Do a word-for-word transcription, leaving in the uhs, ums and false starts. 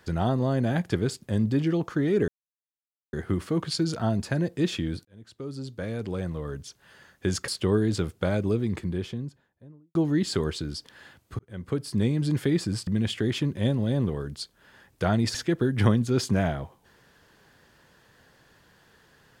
an online activist and digital creator who focuses on tenant issues and exposes bad landlords. His stories of bad living conditions and legal resources and puts names and faces to administration and landlords. Donnie Skipper joins us now.